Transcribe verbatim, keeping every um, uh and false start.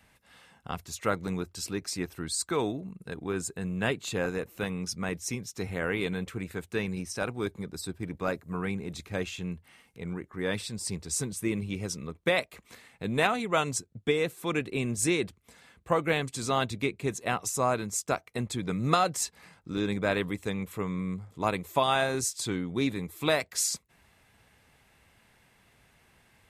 After struggling with dyslexia through school, it was in nature that things made sense to Harry, and in twenty fifteen he started working at the Sir Peter Blake Marine Education and Recreation Centre. Since then he hasn't looked back, and now he runs Barefooted N Z, programs designed to get kids outside and stuck into the mud, learning about everything from lighting fires to weaving flax.